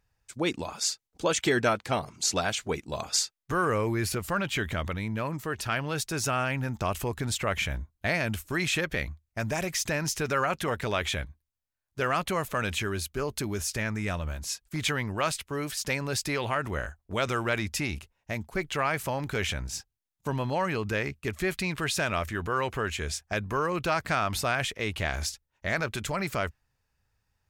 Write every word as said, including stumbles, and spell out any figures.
weight loss. PlushCare.com slash weight loss. Burrow is a furniture company known for timeless design and thoughtful construction, and free shipping, and that extends to their outdoor collection. Their outdoor furniture is built to withstand the elements, featuring rust-proof stainless steel hardware, weather-ready teak, and quick-dry foam cushions. For Memorial Day, get fifteen percent off your Burrow purchase at burrow.com slash ACAST and up to twenty-five percent